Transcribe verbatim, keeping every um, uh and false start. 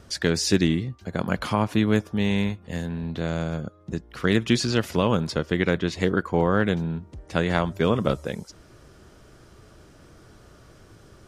Mexico City. I got my coffee with me, and uh, the creative juices are flowing. So I figured I'd just hit record and tell you how I'm feeling about things.